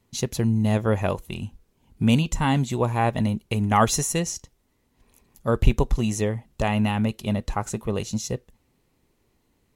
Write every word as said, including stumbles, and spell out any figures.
relationships are never healthy. Many times you will have an, a narcissist or a people pleaser dynamic in a toxic relationship.